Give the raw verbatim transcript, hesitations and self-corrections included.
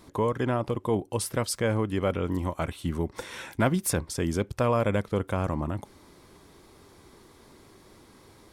koordinátorkou Ostravského divadelního archivu. Navíc se jí zeptala redaktorka Romana